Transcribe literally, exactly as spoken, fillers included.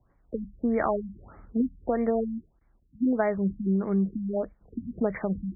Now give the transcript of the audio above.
dass sie auf Missstände hinweisen können und diese Aufmerksamkeit